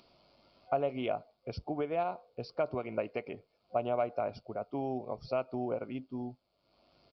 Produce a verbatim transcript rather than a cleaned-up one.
Alegia, eskubidea eskatu egin daiteke, baina baita eskuratu, gauzatu, erditu...